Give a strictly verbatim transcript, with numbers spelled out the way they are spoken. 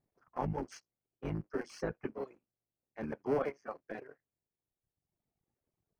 almost imperceptibly, and the boy felt better.